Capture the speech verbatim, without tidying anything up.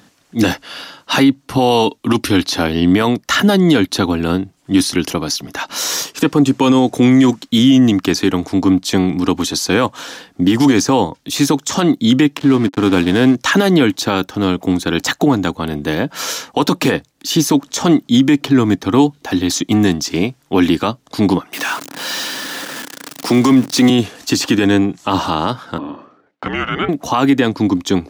네, 하이퍼루프 열차, 일명 탄환열차 관련 뉴스를 들어봤습니다. 휴대폰 뒷번호 공육이이 님께서 이런 궁금증 물어보셨어요. 미국에서 시속 천이백 킬로미터로 달리는 탄환열차 터널 공사를 착공한다고 하는데 어떻게 시속 천이백 킬로미터로 달릴 수 있는지 원리가 궁금합니다. 궁금증이 지식이 되는 아하. 어, 금요일에는 과학에 대한 궁금증